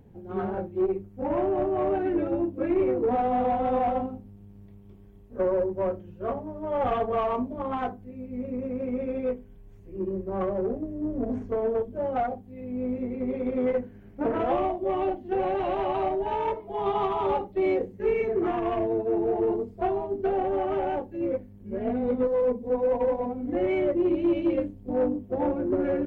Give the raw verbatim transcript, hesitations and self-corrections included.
Навік полюбила, проводжала мати сина у солдати, проводжала мати сина у солдати, не любов, невістку поле